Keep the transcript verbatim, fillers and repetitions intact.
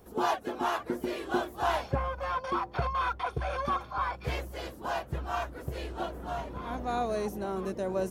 What democracy looks like. Show them what democracy looks like. This is what democracy looks like. I've always known that there was